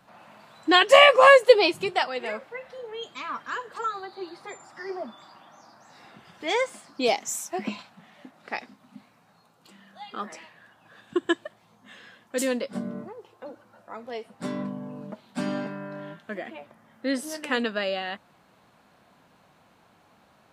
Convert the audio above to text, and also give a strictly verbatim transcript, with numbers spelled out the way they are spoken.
Not too close to me. Scoot that way, though. You're freaking me out. I'm calm until you start screaming. This? Yes. Okay. Okay. I'll t what do you want to do? Oh, wrong place. Okay. okay. This is kind of a... Uh,